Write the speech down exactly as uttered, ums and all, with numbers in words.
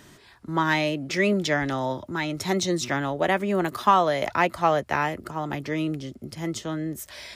my dream journal, my intentions journal, whatever you want to call it. I call it that, call it my dream intentions.